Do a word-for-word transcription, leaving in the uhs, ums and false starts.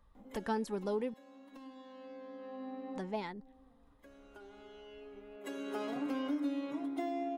The guns were loaded. The van.